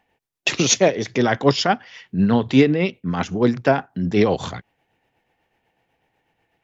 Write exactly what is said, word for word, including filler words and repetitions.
O sea, es que la cosa no tiene más vuelta de hoja.